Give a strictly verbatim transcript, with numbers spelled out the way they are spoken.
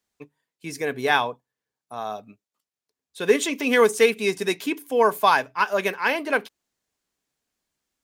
he's going to be out. Um, so the interesting thing here with safety is, do they keep four or five? I, again, I ended up